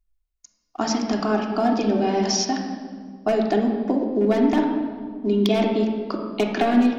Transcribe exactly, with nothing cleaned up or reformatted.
Aseta kaart kaardilugejasse, vajuta nuppu Uuenda ning järgi ekraanil